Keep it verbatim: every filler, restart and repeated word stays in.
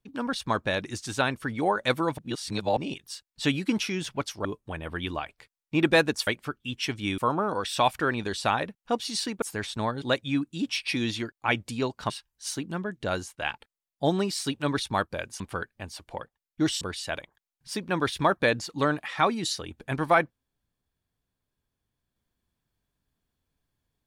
Sleep Number Smart Bed is designed for your ever-evolving needs, so you can choose what's right whenever you like. Need a bed that's right for each of you, firmer or softer on either side? Helps you sleep with their snores, let you each choose your ideal comfort. Sleep Number does that. Only Sleep Number Smart Beds comfort and support your sleep setting. Sleep Number Smart Beds learn how you sleep and provide